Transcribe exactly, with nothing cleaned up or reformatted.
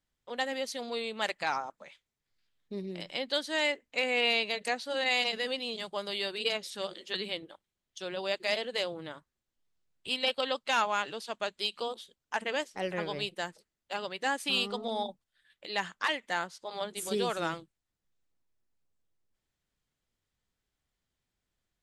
una desviación muy marcada, pues. E- Ujú. Entonces, eh, en el caso de, de mi niño, cuando yo vi eso, yo dije, no, yo le voy a caer de una. Y le colocaba los zapaticos al revés, Al las revés. gomitas. Las gomitas así Ah, como las altas, como el tipo sí, sí. Jordan.